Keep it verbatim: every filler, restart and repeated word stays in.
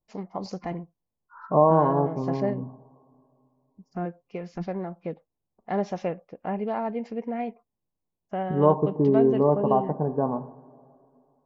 في محافظة تانية. اه اه فسافرت تمام. سافرنا وكده. أنا سافرت، أهلي بقى قاعدين في بيتنا عادي، اللي هو كنت فكنت اللي بنزل هو تبع كل. سكن الجامعة.